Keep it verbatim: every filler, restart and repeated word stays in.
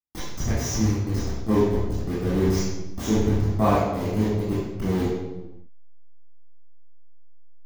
Assim, estou, depois, sobre o papo,